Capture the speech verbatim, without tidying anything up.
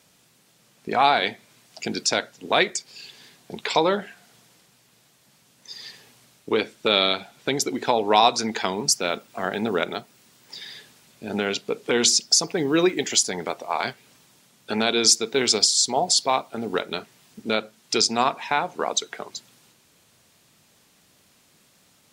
The eye can detect light and color with uh, things that we call rods and cones that are in the retina. And there's, but there's something really interesting about the eye, and that is that there's a small spot in the retina that does not have rods or cones.